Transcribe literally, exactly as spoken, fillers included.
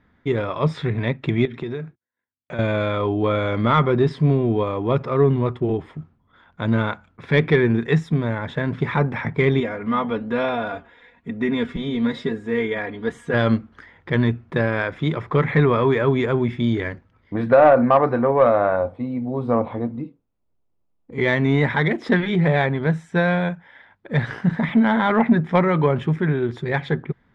هي قصر هناك كبير كده، آه ومعبد اسمه وات أرون وات ووفو. أنا فاكر إن الاسم عشان في حد حكالي عن المعبد ده، الدنيا فيه ماشية ازاي يعني. بس آم، كانت آه في أفكار حلوة أوي أوي أوي فيه يعني. مش ده المعبد اللي هو فيه بوذا والحاجات دي؟ يعني حاجات شبيهة يعني، بس آه احنا هنروح نتفرج وهنشوف السياح شكلهم